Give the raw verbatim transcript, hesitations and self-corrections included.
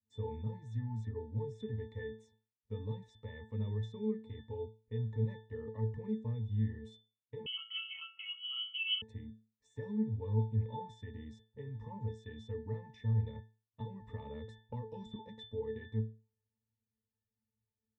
So nine zero zero one certificates. The lifespan for our solar cable and connector are twenty-five years. And selling well in all cities and provinces around China. Our products are also exported to